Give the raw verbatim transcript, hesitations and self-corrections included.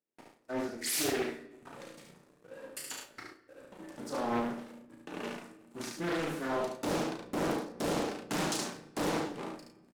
As you can see, it's on. The spinning felt